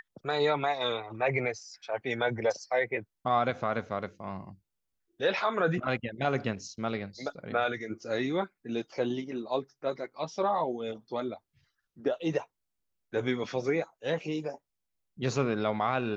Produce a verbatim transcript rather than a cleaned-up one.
اسمها ايه ما- ماجنس مش عارف ايه ماجلس حاجه كده. اه عارف عارف عارف اه. اللي هي الحمرا دي. مالجنس مالجنس تقريبا. مالجنت ايوه، اللي تخليك الالت بتاعتك اسرع وبتولع. ده ايه ده؟ ده بيبقى فظيع يا اخي، ايه ده؟ يصل لو معاها